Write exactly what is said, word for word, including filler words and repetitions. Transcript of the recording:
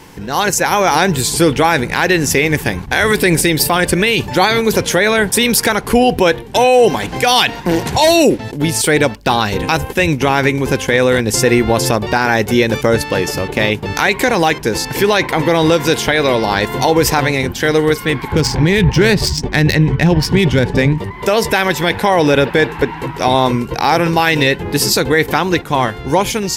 And honestly, I, I'm just still driving. I didn't say anything. Everything seems fine to me. Driving with a trailer seems kind of cool, but oh my god. Oh! We straight up died. I think driving with a trailer in the city was a bad idea in the first place, okay? I kind of like this. I feel like I'm gonna live the trailer life, always having a trailer with me because, I mean, it drifts and, and it helps me drifting. It does damage my car a little bit, but um, I don't mind it. This is a great family car. Russians